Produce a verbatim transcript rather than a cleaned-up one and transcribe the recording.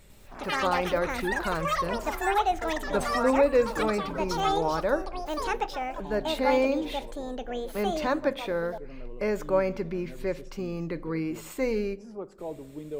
To find our two constants. The fluid is going to be, the fluid is going to be water. And temperature the change fifteen degrees C. And temperature is going to be fifteen degrees C. This is what's called the window